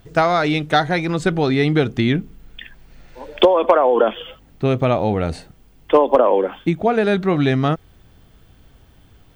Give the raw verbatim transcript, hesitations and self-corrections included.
Estaba ahí en caja que no se podía invertir. Todo es para obras. Todo es para obras. Todo para obras. ¿Y cuál era el problema?